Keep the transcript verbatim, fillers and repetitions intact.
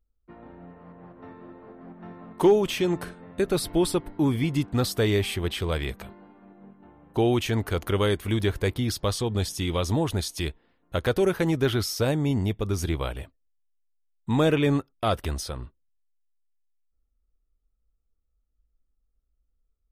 Коучинг – это способ увидеть настоящего человека. Коучинг открывает в людях такие способности и возможности, о которых они даже сами не подозревали. Мерлин Аткинсон.